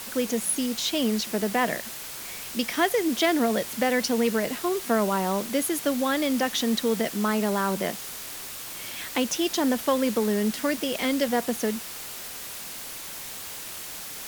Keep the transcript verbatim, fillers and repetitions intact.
likely to see change for the better. Because in general it's better to labor at home for a while, this is the one induction tool that might allow this. I teach on the Foley balloon toward the end of episode